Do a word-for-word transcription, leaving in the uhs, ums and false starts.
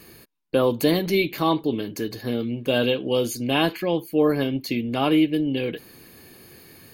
Belldandy complimented him that it was natural for him to not even notice.